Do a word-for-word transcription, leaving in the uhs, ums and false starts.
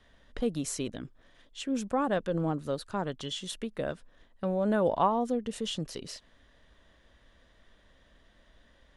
Peggy see them. She was brought up in one of those cottages you speak of, and will know all their deficiencies.